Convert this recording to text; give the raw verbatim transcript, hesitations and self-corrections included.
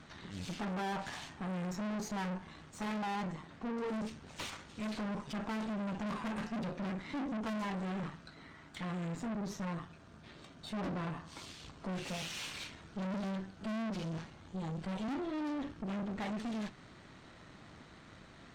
Patabak, ano, samusang, salad, pool, ito, chapati na ito, joke lang, empanada, uh, samusa, shurba, kulkot, yan, yan, yan, kain na, yan, pagkain ko na.